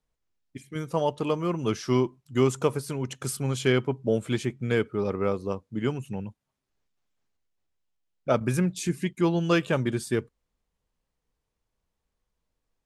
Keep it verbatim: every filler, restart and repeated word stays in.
İsmini tam hatırlamıyorum da şu göğüs kafesinin uç kısmını şey yapıp bonfile şeklinde yapıyorlar biraz daha. Biliyor musun onu? Ya bizim çiftlik yolundayken birisi yap.